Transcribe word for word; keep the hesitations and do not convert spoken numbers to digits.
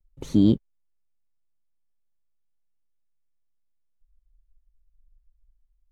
题。